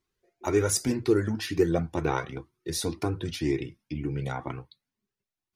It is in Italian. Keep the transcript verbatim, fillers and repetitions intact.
Aveva spento le luci del lampadario e soltanto i ceri illuminavano.